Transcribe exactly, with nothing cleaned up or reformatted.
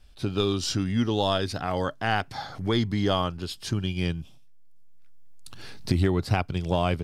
to those who utilize our app way beyond just tuning in to hear what's happening live